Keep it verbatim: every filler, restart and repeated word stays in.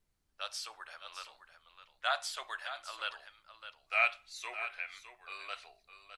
That sobered him a little. That sobered him a little. That sobered him a little.